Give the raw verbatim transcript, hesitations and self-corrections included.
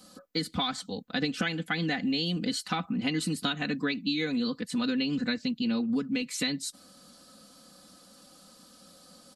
is possible. I think trying to find that name is tough. I mean, Henderson's not had a great year, and you look at some other names that I think, you know, would make sense.